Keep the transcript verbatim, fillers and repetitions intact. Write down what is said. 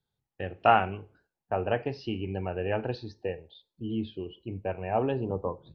Per tant, caldrà que siguin de materials resistents, llisos, impermeables i no tòxics.